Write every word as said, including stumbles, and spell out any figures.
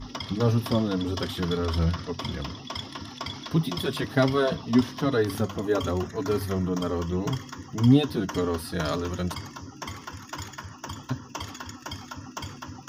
narzuconym, że tak się wyrażę, opiniom. Putin, co ciekawe, już wczoraj zapowiadał odezwę do narodu. Nie tylko Rosja, ale wręcz